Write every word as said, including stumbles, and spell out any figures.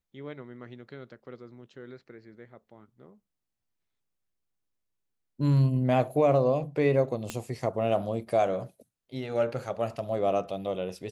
Y bueno, me imagino que no te acuerdas mucho de los precios de Japón, ¿no? Mm, me acuerdo, pero cuando yo fui a Japón era muy caro. Y de golpe Japón está muy barato en dólares.